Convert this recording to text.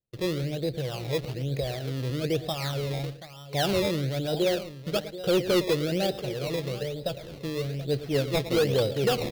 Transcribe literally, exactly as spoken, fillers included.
雖然有啲譬如話好近嘅，影嗰啲花咧，講你都唔信有啲一佢最勁嘅 macro 咧，呢度都一啲嘅，一啲一啲嘅。